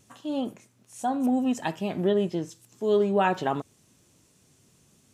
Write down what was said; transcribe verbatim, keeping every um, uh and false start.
I can't, some movies, I can't really just fully watch it. I'm